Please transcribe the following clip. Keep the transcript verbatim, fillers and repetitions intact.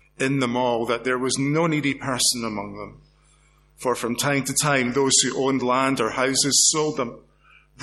in them all that there was no needy person among them. For from time to time those who owned land or houses sold them,